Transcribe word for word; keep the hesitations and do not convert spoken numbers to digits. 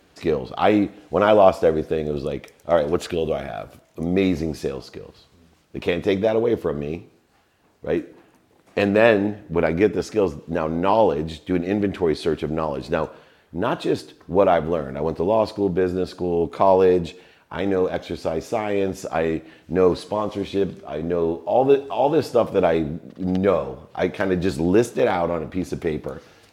skills. I when I lost everything, it was like, all right, what skill do I have? Amazing sales skills. They can't take that away from me, right? And then when I get the skills, now knowledge, do an inventory search of knowledge. Now, not just what I've learned. I went to law school, business school, college. I know exercise science. I know sponsorship. I know all the all this stuff that I know. I kind of just list it out on a piece of paper.